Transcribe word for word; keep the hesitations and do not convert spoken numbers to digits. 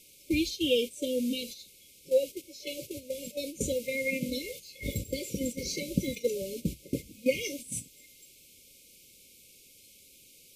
appreciate so much. Those at the shelter love them so very much. Dustin's the shelter dog. Yes.